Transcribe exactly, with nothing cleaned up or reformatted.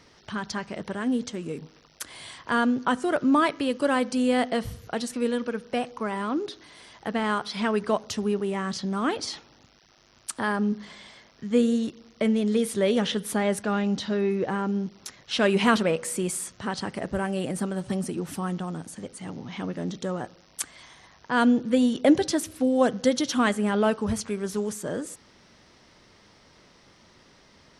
pātaka iparangi to you. Um, I thought it might be a good idea if I just give you a little bit of background about how we got to where we are tonight. Um, the and then Leslie, I should say, is going to um, show you how to access Pātaka Iparangi and some of the things that you'll find on it. So that's how, how we're going to do it. Um, the impetus for digitising our local history resources